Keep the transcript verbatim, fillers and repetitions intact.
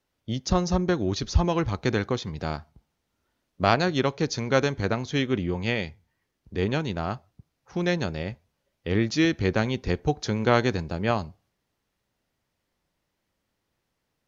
이천삼백오십삼억을 받게 될 것입니다. 만약 이렇게 증가된 배당 수익을 이용해 내년이나 후내년에 엘지의 배당이 대폭 증가하게 된다면